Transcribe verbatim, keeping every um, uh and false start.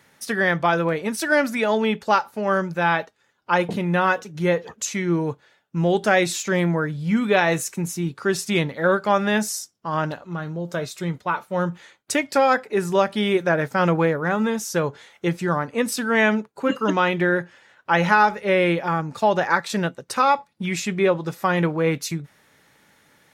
Instagram, by the way. Instagram's the only platform that I cannot get to multi-stream where you guys can see Christy and Eric on this on my multi-stream platform. TikTok is lucky that I found a way around this. So if you're on Instagram, quick reminder, I have a um, call to action at the top. You should be able to find a way to